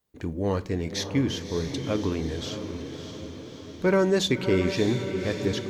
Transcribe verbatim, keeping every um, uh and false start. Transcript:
to want an excuse for its ugliness. But on this occasion, at this